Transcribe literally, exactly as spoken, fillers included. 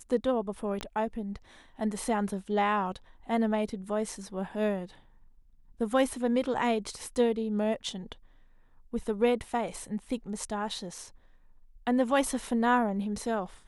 the door before it opened, and the sounds of loud, animated voices were heard. The voice of a middle-aged, sturdy merchant, with a red face and thick moustaches, and the voice of Fanarin himself.